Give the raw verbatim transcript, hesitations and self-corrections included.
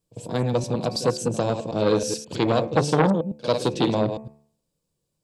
auf ein, was man absetzen darf als Privatperson, gerade zum Thema